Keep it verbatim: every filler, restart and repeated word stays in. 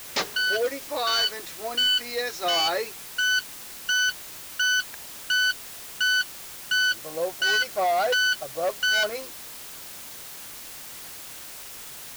forty-five and twenty P S I. Below forty-five, above twenty.